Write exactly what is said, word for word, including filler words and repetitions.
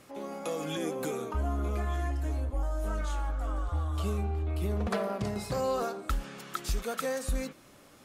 King, King promise. Oh, sugar cane sweet.